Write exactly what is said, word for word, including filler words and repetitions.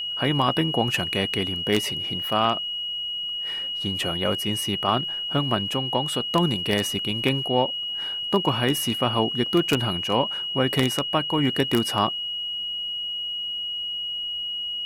喺馬丁廣場嘅紀念碑前獻花。現場有展示板向民眾講述當年嘅事件經過。當局喺事發後亦都進行咗為期十八個月嘅調查。